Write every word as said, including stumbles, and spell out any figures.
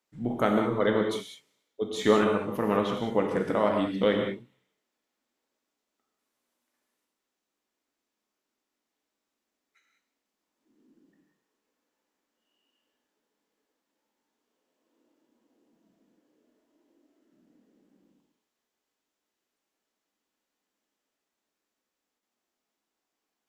buscando mejores op- opciones, no conformándose con cualquier trabajito ahí.